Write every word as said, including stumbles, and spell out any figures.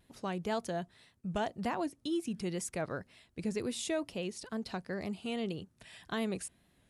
Fly Delta, but that was easy to discover because it was showcased on Tucker and Hannity. I am excited